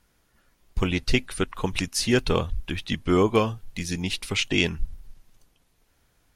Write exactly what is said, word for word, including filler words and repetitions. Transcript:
Politik wird komplizierter durch die Bürger, die sie nicht verstehen.